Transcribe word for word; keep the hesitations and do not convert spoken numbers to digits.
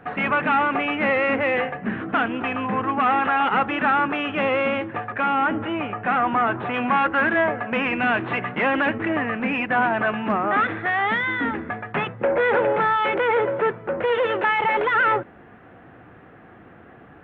சிவகாமியே அன்பின் உருவான அபிராமியே காஞ்சி காமாட்சி மதுரை மீனாட்சி எனக்கு நீதானம்மா.